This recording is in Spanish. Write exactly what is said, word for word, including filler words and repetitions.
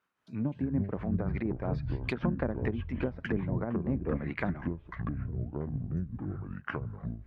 No tienen profundas grietas que son características del nogal negro americano.